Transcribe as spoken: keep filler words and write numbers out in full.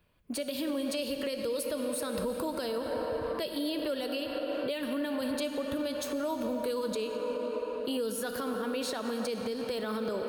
जॾहिं मुंहिंजे हिकिड़े दोस्त मूंसां धोखो कयो त ईअं पियो लॻे ॼण हुन मुंहिंजे पुठ में छुरो भूकियो हुजे। इहो ज़ख़्म हमेशह मुंहिंजे दिलि ते रहंदो।